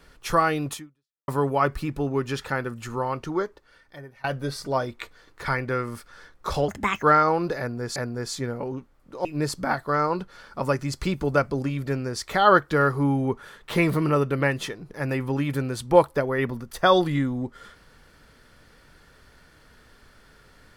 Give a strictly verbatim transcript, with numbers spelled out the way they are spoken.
trying to discover why people were just kind of drawn to it, and it had this like kind of cult background and this and this you know this background of like these people that believed in this character who came from another dimension, and they believed in this book that were able to tell you